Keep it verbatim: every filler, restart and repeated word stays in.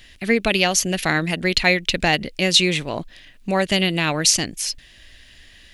Everybody else in the farm had retired to bed, as usual, more than an hour since.